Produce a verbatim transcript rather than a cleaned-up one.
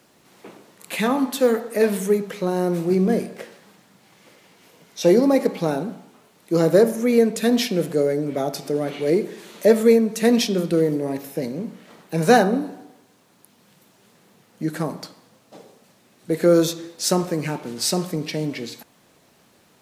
counter every plan we make. So you'll make a plan, you'll have every intention of going about it the right way, every intention of doing the right thing, and then you can't. Because something happens, something changes.